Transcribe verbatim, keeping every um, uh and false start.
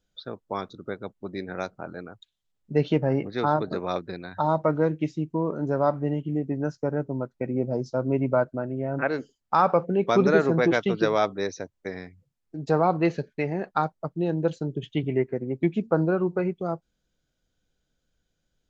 सब पांच रुपए का पुदीन हरा खा लेना। देखिए भाई, मुझे उसको आप जवाब देना है। आप अगर किसी को जवाब देने के लिए बिजनेस कर रहे हैं तो मत करिए भाई साहब, मेरी बात मानिए आप। अरे आप अपने खुद पंद्रह की रुपए का संतुष्टि तो के जवाब दे सकते हैं। जवाब दे सकते हैं, आप अपने अंदर संतुष्टि के लिए करिए, क्योंकि पंद्रह रुपए ही तो आप